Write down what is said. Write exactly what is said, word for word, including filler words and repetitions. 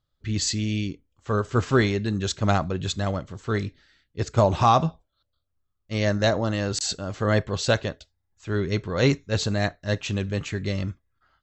P C for, for free. It didn't just come out, but it just now went for free. It's called Hob. And that one is uh, from April second through April eighth. That's an action-adventure game.